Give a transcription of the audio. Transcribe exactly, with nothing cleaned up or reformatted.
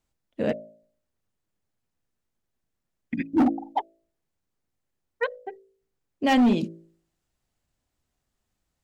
对，那你